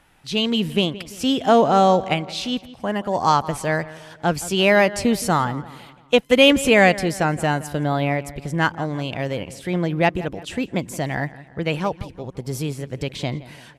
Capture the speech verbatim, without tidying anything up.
Jamie Vink, C O O and Chief Clinical Officer of Sierra Tucson. If the name Sierra Tucson sounds familiar, it's because not only are they an extremely reputable treatment center where they help people with the diseases of addiction,